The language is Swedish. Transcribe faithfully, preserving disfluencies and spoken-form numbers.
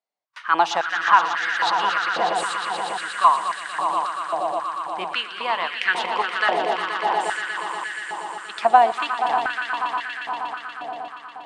Han har köpt en halv Det är billigare, kanske godare. I kavajfickan.